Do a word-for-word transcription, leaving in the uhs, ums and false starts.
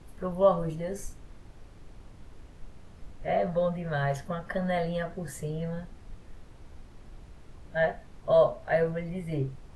Provou arroz doce? É bom demais, com a canelinha por cima. É? Ó, aí eu vou lhe dizer.